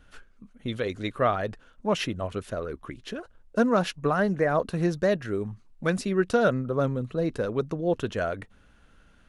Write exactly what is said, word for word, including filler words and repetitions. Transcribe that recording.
he vaguely cried. Was she not a fellow creature? And rushed blindly out to his bedroom, whence he returned a moment later with the water-jug.